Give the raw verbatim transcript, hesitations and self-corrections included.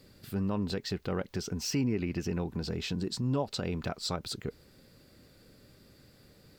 for non-executive directors and senior leaders in organisations. It's not aimed at cybersecurity.